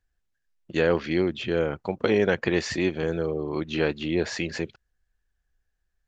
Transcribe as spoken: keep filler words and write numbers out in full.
E aí eu vi o dia, acompanhei, né? Cresci vendo o dia a dia, assim, sempre